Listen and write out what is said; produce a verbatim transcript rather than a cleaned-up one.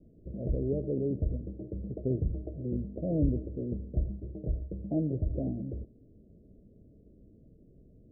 like a revelation, because the calendar priest understands